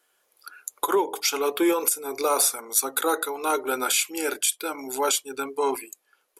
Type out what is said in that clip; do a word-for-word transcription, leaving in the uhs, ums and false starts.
Kruk przelatujący nad lasem zakrakał nagle na śmierć temu właśnie dębowi.